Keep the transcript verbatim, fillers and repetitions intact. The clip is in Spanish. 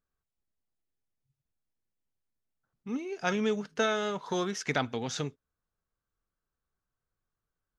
Mi- A mí me gustan hobbies que tampoco son